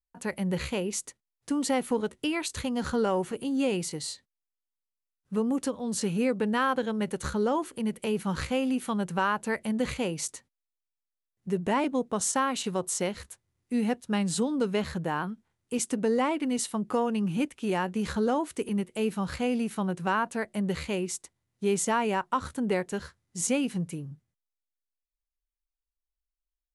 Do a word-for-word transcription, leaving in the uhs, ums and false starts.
water en de geest, toen zij voor het eerst gingen geloven in Jezus. We moeten onze Heer benaderen met het geloof in het evangelie van het water en de geest. De Bijbelpassage wat zegt, u hebt mijn zonde weggedaan, is de belijdenis van koning Hidkia die geloofde in het evangelie van het water en de geest, Jesaja achtendertig, zeventien.